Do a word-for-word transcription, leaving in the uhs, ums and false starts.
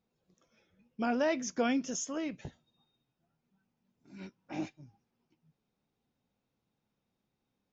My leg's going to sleep.